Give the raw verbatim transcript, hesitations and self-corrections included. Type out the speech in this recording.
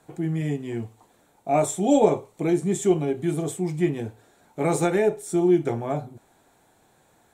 по имению. А слово, произнесенное без рассуждения, разоряет целые дома.